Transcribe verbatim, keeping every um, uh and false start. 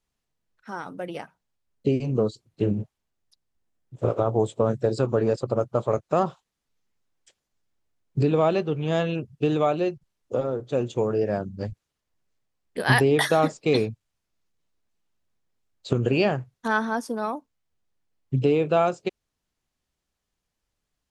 हाँ बढ़िया। तीन दोस्त तीन। बता पूछता हूँ तेरे से बढ़िया सा तड़कता फड़कता। दिलवाले दुनिया दिलवाले अ, चल छोड़ ही रहे हमने। तो आ- देवदास के, सुन रही है? हाँ हाँ सुनाओ। देवदास